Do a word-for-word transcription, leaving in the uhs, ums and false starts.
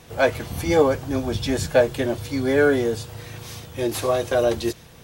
I could feel it, and it was just like in a few areas, and so I thought I'd just